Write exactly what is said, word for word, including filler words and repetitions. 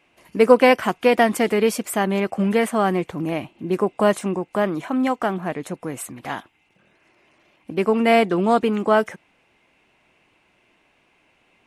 미국의 각계 단체들이 십삼 일 공개 서한을 통해 미국과 중국 간 협력 강화를 촉구했습니다. 미국 내 농업인과